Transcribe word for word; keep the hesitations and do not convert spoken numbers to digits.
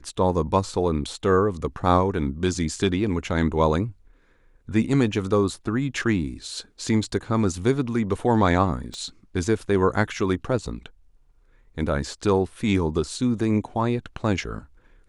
amidst all the bustle and stir of the proud and busy city in which I am dwelling, the image of those three trees seems to come as vividly before my eyes as if they were actually present, and I still feel the soothing, quiet pleasure